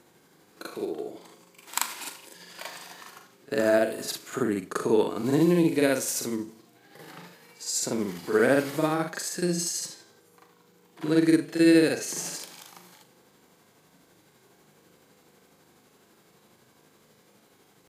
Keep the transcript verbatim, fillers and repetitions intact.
Cool. That is pretty cool. And then we got some some bread boxes. Look at this.